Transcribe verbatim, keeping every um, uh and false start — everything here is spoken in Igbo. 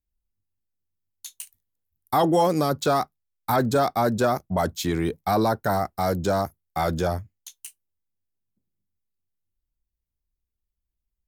Agwọ na-acha aja aja gbachiri alaka aja aja.